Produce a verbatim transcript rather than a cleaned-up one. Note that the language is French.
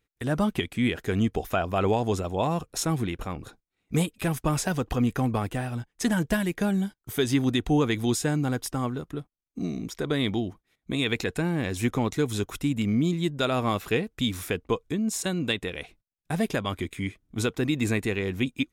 La Banque Q est reconnue pour faire valoir vos avoirs sans vous les prendre. Mais quand vous pensez à votre premier compte bancaire, tu sais, dans le temps à l'école, là, vous faisiez vos dépôts avec vos scènes dans la petite enveloppe. Là. Hum, c'était bien beau. Mais avec le temps, ce vieux compte-là vous a coûté des milliers de dollars en frais, puis vous ne faites pas une scène d'intérêt. Avec la Banque Q, vous obtenez des intérêts élevés et